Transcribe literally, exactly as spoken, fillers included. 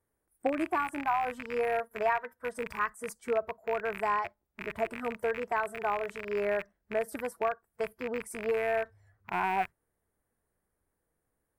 forty thousand dollars a year. For the average person, taxes chew up a quarter of that. You're taking home thirty thousand dollars a year. Most of us work fifty weeks a year. Uh,